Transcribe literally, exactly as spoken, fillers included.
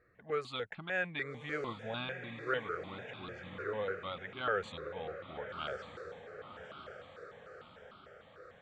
It was a commanding view of land and river which was enjoyed by the garrison whole quarter.